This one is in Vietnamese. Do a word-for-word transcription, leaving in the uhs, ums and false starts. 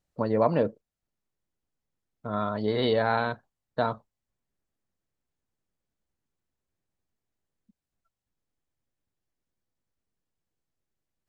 Mà vừa bấm được. À, vậy thì à, sao?